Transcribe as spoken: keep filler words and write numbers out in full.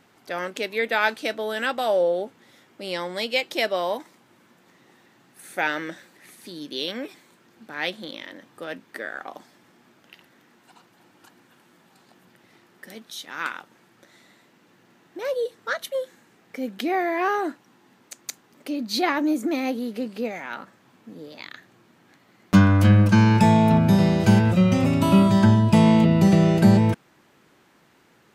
Don't give your dog kibble in a bowl. We only get kibble from feeding by hand. Good girl. Good job. Maggie, watch me. Good girl. Good job, Miss Maggie. Good girl. Yeah.